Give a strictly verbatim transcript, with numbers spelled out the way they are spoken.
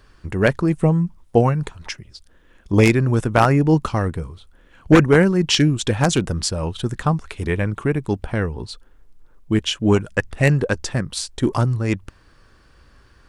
directly from foreign countries, laden with valuable cargoes, would rarely choose to hazard themselves to the complicated and critical perils which would attend attempts to unlade